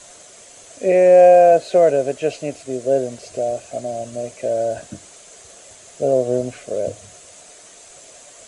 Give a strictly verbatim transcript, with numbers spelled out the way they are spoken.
Yeah, sort of. It just needs to be lit and stuff, and I'll make a little room for it.